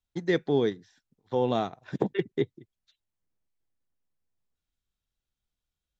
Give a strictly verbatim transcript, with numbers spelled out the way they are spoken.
E depois? Vou lá.